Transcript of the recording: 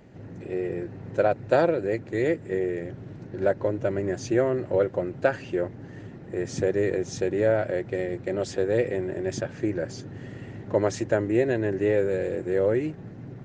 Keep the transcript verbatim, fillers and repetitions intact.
eh, tratar de que eh, la contaminación o el contagio eh, sería, sería eh, que, que no se dé en, en esas filas. Como así también en el día de, de hoy